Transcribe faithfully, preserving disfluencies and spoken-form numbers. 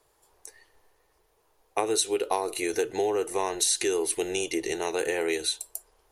Others would argue that more advanced skills were needed in other areas.